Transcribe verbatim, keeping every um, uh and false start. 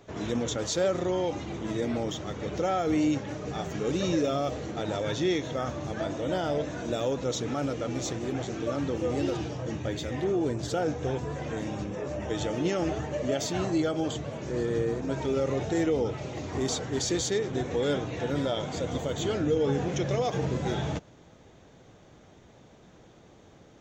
Iremos al Cerro, iremos a Cotravi, a Florida, a La Valleja, a Maldonado. La otra semana también seguiremos entregando viviendas en Paysandú, en Salto, en Bella Unión. Y así, digamos, eh, nuestro derrotero es, es ese, de poder tener la satisfacción luego de mucho trabajo. Porque